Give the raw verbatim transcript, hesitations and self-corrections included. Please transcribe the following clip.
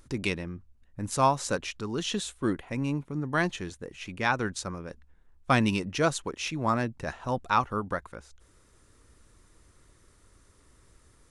to get him, and saw such delicious fruit hanging from the branches that she gathered some of it, finding it just what she wanted to help out her breakfast.